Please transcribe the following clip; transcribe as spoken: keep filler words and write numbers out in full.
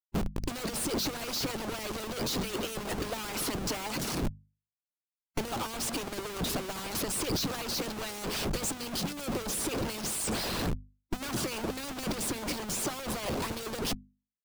You know, the situation where you're literally in life and death, and you're asking the Lord for life. A situation where there's an incurable sickness, nothing, no medicine can solve it, and you're looking